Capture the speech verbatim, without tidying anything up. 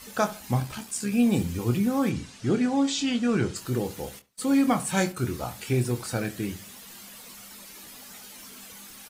か、また次により良い、より美味しい料理を作ろうと、そういうまあサイクルが継続されていって、